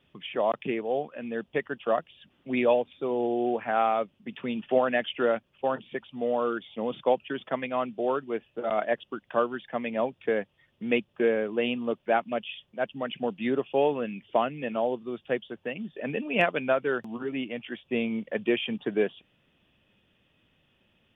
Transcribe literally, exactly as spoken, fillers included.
of Shaw Cable and their picker trucks. We also have between four and extra, four and six more snow sculptures coming on board with uh, expert carvers coming out to make the lane look that much, that much more beautiful and fun and all of those types of things. And then we have another really interesting addition to this.